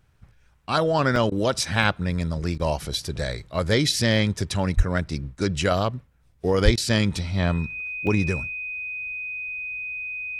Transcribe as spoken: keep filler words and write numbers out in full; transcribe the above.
I want to know what's happening in the league office today. Are they saying to Tony Corrente, good job? Or are they saying to him, what are you doing?